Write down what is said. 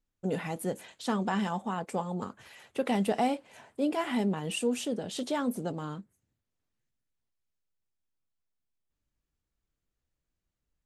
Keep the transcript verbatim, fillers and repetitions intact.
女孩子上班还要化妆嘛，就感觉哎，应该还蛮舒适的，是这样子的吗？